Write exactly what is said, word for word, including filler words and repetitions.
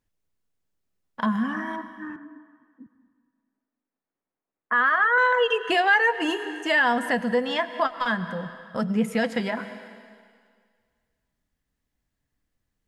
Ah, ¡ay, qué maravilla! O sea, ¿tú tenías cuánto? ¿O dieciocho ya?